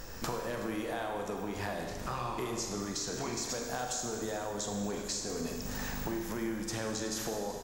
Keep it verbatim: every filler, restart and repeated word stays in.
put every hour that we had oh, into the research. Weeks. We spent absolutely hours on weeks doing it. We've reviewed houses for